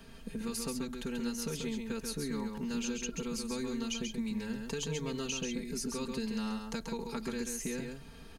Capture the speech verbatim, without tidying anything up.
W osoby, które na co dzień pracują na rzecz rozwoju naszej gminy, też nie ma naszej zgody na taką agresję